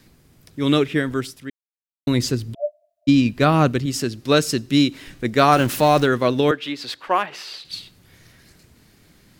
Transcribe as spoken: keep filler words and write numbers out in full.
You'll note here in verse three, he only says, blessed be God, but he says, blessed be the God and Father of our Lord Jesus Christ.